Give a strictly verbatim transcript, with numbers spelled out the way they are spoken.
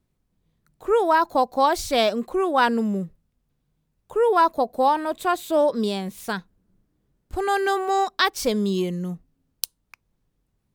Kuruwa kɔkɔɔ hyɛ nkuruwa no mu. Kuruwa kɔkɔɔ no tɔ so mmiɛnsa. Pono no mu akyɛ mmienu.